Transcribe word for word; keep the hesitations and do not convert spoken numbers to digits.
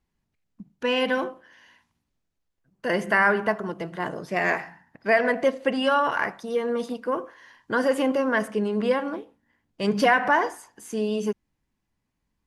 pero está ahorita como templado. O sea, realmente frío aquí en México no se siente más que en invierno. En Chiapas sí se